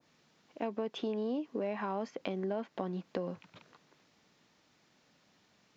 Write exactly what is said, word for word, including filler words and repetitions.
Albertini Warehouse and Love Bonito